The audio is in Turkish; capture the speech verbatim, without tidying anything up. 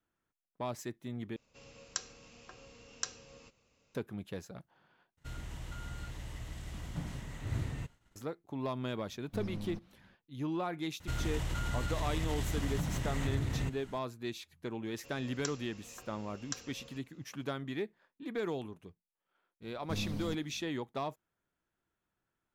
Bahsettiğin gibi takımı keza kullanmaya başladı. Tabii ki yıllar geçtikçe adı aynı olsa bile sistemlerin içinde bazı değişiklikler oluyor. Eskiden libero diye bir sistem vardı. üç beş iki'deki üçlüden biri libero olurdu. Ee, ama şimdi öyle bir şey yok. Daha